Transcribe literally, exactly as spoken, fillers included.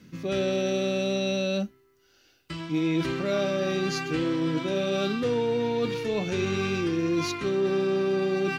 Give praise to the Lord, for he is good.